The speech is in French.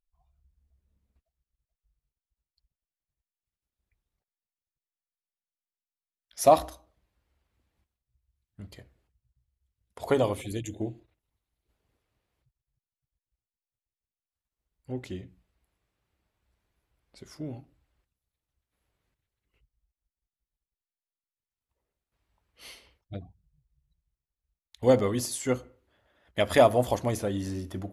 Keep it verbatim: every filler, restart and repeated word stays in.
Sartre? Ok. Pourquoi il a refusé du coup? Ok. C'est fou, hein. Ouais, ouais, bah oui, c'est sûr. Mais après, avant, franchement, ils, ça- ils étaient beaucoup